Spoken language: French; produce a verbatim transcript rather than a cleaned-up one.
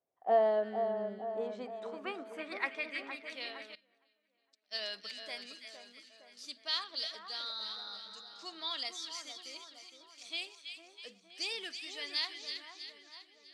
Hem et j'ai trouvé une série académique, heu heu, britannique qui parle d'un de comment la société crée, dès le plus jeune âge